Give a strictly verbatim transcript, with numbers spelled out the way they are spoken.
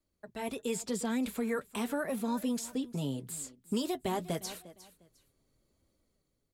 Our bed is designed for your ever-evolving sleep needs. Need a bed that's